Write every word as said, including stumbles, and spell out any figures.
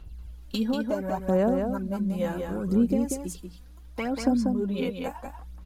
Hijo de Rafael Garmendia Rodríguez y Elsa Murrieta.